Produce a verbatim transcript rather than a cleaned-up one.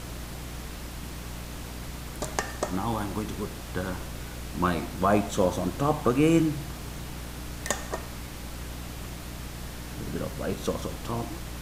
Now I'm going to put uh, my white sauce on top again. A little bit of white sauce on top.